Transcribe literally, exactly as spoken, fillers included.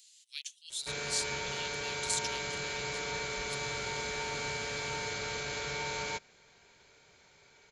White horses are distracted.